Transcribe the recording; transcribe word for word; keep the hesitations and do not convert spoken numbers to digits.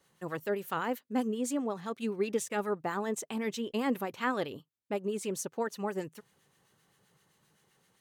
Over thirty-five, magnesium will help you rediscover balance, energy, and vitality. Magnesium supports more than three